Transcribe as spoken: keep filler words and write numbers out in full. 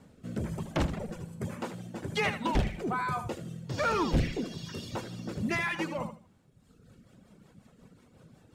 Get loose, pal! Dude! Now you gonna